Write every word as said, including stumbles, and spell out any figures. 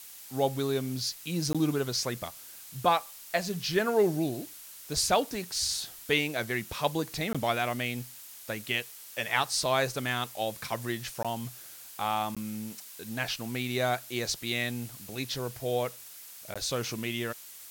Rob Williams is a little bit of a sleeper. But as a general rule, the Celtics, being a very public team, and by that I mean they get an outsized amount of coverage from um, national media, E S P N, Bleacher Report, uh, social media.